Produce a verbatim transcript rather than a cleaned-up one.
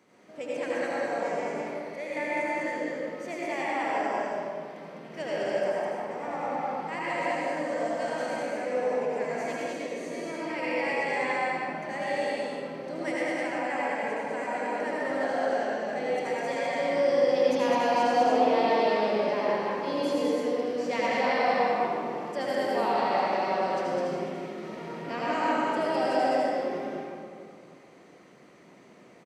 非常的可怜，这张是现在的个人然后他表现出的个性对我非常兴趣，希望带给大家可以读美术方面的出发，让更多的人可以参加。就是因为他生活压力有点大，因此想要这幅画来表达自己。然后这个是。